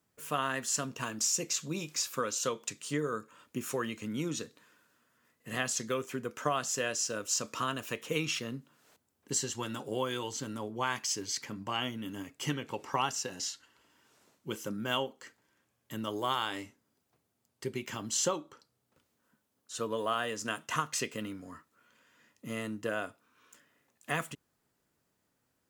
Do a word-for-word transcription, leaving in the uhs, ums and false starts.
five, sometimes six weeks for a soap to cure before you can use it. It has to go through the process of saponification. This is when the oils and the waxes combine in a chemical process with the milk and the lye to become soap. So the lye is not toxic anymore. And uh, after